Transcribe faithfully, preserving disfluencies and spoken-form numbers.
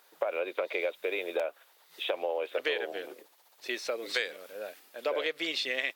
pare l'ha detto anche Gasperini, da diciamo è stato è vero, è vero. Sì, è stato un signore, dai. E dopo eh. che vinci eh,